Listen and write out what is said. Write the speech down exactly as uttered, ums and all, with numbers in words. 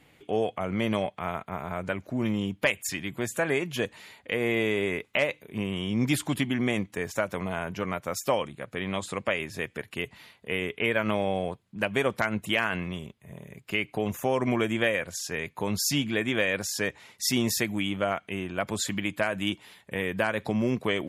o almeno a, a, ad alcuni pezzi di questa legge, eh, è indiscutibilmente stata una giornata storica per il nostro Paese, perché eh, erano davvero tanti anni eh, che con formule diverse, con sigle diverse, si inseguiva eh, la possibilità di eh, dare comunque